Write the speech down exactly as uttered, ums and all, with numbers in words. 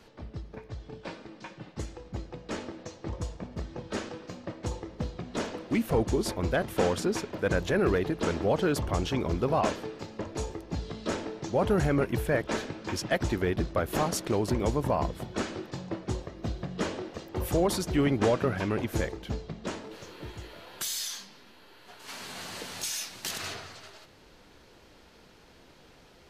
We focus on that forces that are generated when water is punching on the valve. Water hammer effect is activated by fast closing of a valve. Forces during water hammer effect.